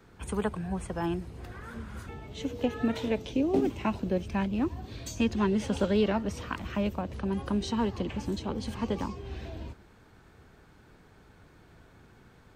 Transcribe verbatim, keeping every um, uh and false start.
احسبوا لكم هو سبعين. شوفوا كيف مرة كيوت. حاخده التالية، هي طبعا لسه صغيرة بس حيقعد كمان كم شهر تلبس ان شاء الله. شوفوا حتى ده